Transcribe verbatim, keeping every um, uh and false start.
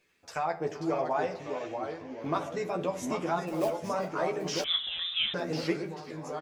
Vertrag mit Huawei. Macht Lewandowski gerade nochmal einen Sch entwickelt?